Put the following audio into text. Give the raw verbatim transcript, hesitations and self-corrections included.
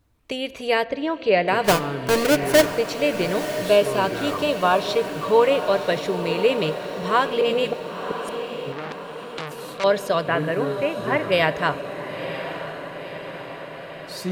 तीर्थयात्रियों के अलावा अमृतसर पिछले दिनों बैसाखी के वार्षिक घोड़े और पशु मेले में भाग लेने और सौदागरों से भर गया था।